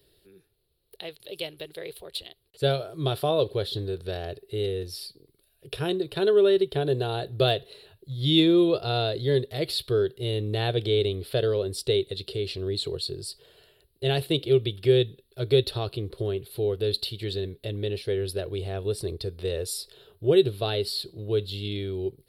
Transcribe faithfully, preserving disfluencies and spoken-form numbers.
I've, again, been very fortunate. So my follow-up question to that is kind of kind of related, kind of not, but you, uh, you're an expert in navigating federal and state education resources. And I think it would be good a good talking point for those teachers and administrators that we have listening to this. What advice would you